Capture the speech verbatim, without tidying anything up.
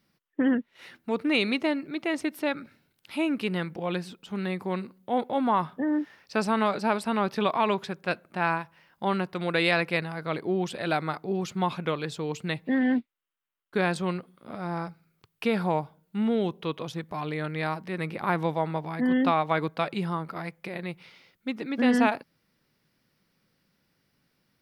Mm. Mut niin, miten, miten sitten se henkinen puoli sun niin kun oma, mm. sä, sano, sä sanoit silloin aluksi, että tämä onnettomuuden jälkeinen aika oli uusi elämä, uusi mahdollisuus, niin mm. kyllähän sun äh, keho muuttui tosi paljon ja tietenkin aivovamma vaikuttaa, mm. vaikuttaa ihan kaikkeen, niin miten, miten mm. sä